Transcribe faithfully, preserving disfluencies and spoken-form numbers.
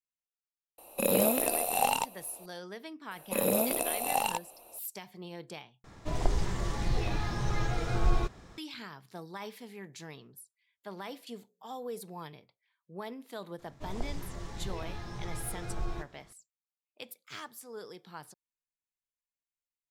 You're listening to the Slow Living Podcast, and I'm your host, Stephanie O'Day. We have the life of your dreams, the life you've always wanted, one filled with abundance, joy, and a sense of purpose. It's absolutely possible.